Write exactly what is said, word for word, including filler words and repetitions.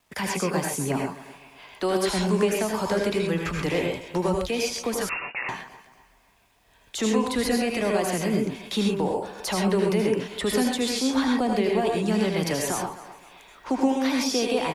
가지고 갔으며 또 전국에서 걷어들인 물품들을 무겁게 싣고서 갔다. 중국 조정에 들어가서는 김보, 정동 등 조선 출신 환관들과 인연을 맺어서 후궁 한씨에게